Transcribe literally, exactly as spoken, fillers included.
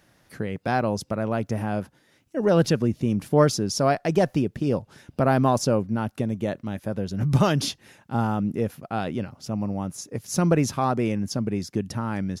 create battles, but I like to have you know, relatively themed forces. So I, I get the appeal, but I'm also not going to get my feathers in a bunch. Um, if, uh, you know, someone wants, if somebody's hobby and somebody's good time is